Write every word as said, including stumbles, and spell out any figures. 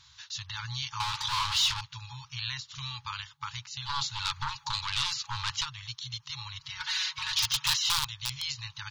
Ce dernier a en croire M. Mutombo est l'instrument par, par excellence de la banque congolaise en matière de liquidité monétaire et l'adjudication des devises n'intervient